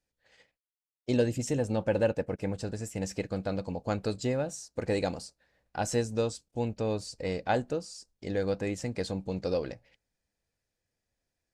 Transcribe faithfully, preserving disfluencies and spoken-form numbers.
Y lo difícil es no perderte, porque muchas veces tienes que ir contando como cuántos llevas, porque digamos, haces dos puntos eh, altos y luego te dicen que es un punto doble.